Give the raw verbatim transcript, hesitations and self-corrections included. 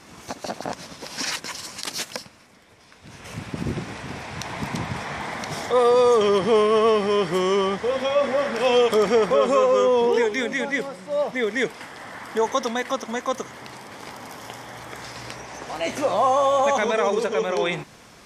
溜溜溜溜溜溜，yo kotuk mai kotuk mai kotuk. Sa kamera ako sa kamera ko in.